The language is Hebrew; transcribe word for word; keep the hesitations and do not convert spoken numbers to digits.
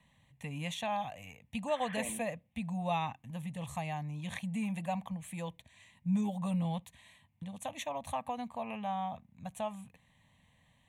יש פיגוע רודף פיגוע, דוד אלחייני, יחידים וגם כנופיות מאורגנות. אני רוצה לשאול אותך קודם כל על המצב